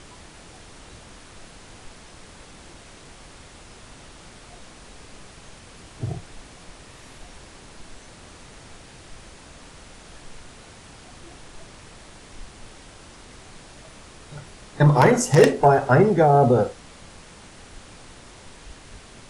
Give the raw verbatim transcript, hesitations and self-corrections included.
M eins hält bei Eingabe